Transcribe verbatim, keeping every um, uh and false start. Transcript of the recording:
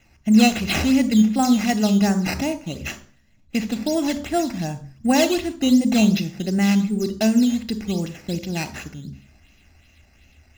And yet if she had been flung headlong down the staircase, if the fall had killed her, where would have been the danger for the man who would only have deplored a fatal accident?